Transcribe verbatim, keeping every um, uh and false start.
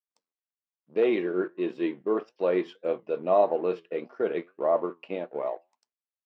Vader is the birthplace of the novelist and critic Robert Cantwell.